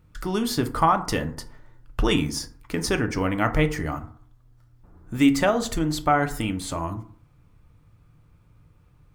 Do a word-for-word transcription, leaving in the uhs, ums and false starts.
exclusive content, please consider joining our Patreon. The Tales to Inspire theme song